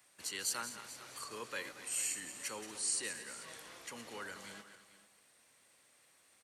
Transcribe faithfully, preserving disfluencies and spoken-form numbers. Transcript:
节三，河北曲周县人，中国人民